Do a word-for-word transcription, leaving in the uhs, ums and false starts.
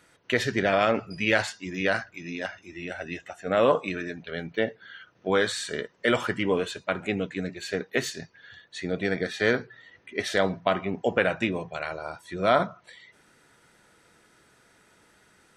que se tiraban días y días y días y días allí estacionados y evidentemente pues eh, el objetivo de ese parking no tiene que ser ese, sino tiene que ser que sea un parking operativo para la ciudad.